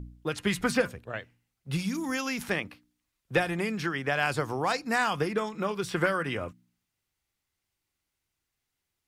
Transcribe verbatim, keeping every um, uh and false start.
Let's be specific. Right. Do you really think that an injury that as of right now they don't know the severity of